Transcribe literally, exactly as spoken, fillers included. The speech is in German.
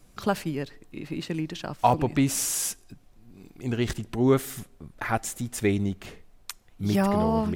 Klavier ist eine Leidenschaft. Aber bis in Richtung Beruf hat es dich zu wenig mitgenommen?